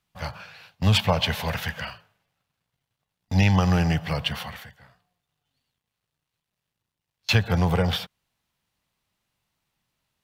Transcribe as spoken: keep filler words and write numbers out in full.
Nu-ți place forfeca. Nimănui nu-i place forfeca. Ce, că nu vrem să